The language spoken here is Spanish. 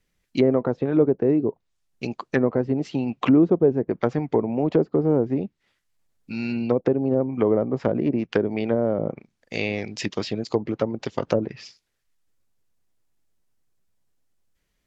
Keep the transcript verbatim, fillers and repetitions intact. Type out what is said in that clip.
Y en ocasiones lo que te digo, en, en ocasiones incluso pese a que pasen por muchas cosas así, no terminan logrando salir y terminan en situaciones completamente fatales.